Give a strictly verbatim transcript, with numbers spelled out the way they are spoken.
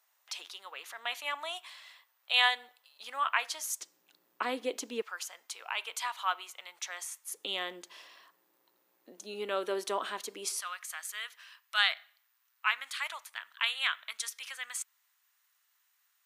taking away from my family. And, you know, I just, I get to be a person too. I get to have hobbies and interests, and, you know, those don't have to be so excessive, but I'm entitled to them. I am. And just because I'm a